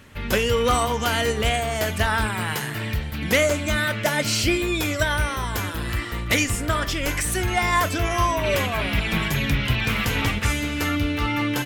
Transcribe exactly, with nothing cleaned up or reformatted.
Былого лета меня тащило из ночи к свету.